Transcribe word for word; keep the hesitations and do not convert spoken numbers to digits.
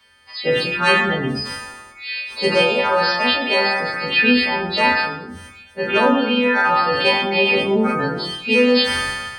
fifty-five minutes. Today, our special guest is Patrice M. Jackson, the global leader of the Get Naked movement, fierce